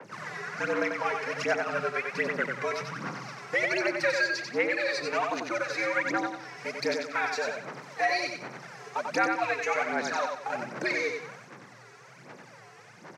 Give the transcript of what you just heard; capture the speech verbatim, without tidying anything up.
That'll make my picture a little bit different, but even if it doesn't, even if it's not as good as the original, it doesn't matter. A, I'm damn well enjoying myself, and B,